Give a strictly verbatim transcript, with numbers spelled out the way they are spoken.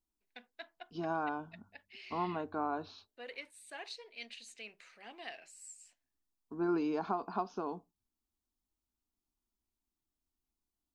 Yeah. Oh my gosh. But it's such an interesting premise. Really? How how so?